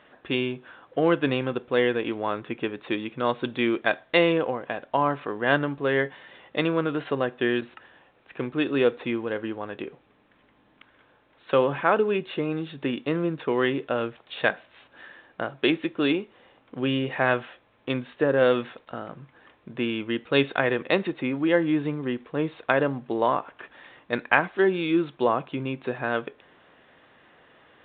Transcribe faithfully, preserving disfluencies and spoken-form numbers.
P, or the name of the player that you want to give it to. You can also do at A or at R for random player. Any one of the selectors. It's completely up to you, whatever you want to do. So how do we change the inventory of chests? Uh, basically, we have, instead of um, the replace item entity, we are using replace item block. And after you use block, you need to have